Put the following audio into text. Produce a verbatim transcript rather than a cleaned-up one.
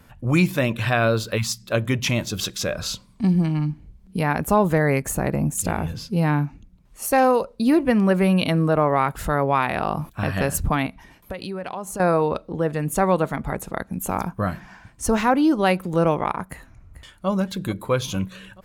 we think has a, a good chance of success. Mm-hmm. Yeah, it's all very exciting stuff. Yeah. So you had been living in Little Rock for a while I at had. this point, but you had also lived in several different parts of Arkansas. Right. So how do you like Little Rock? Oh, that's a good question.